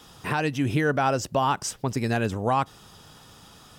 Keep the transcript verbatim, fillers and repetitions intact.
How did you hear about us box? Once again, that is rock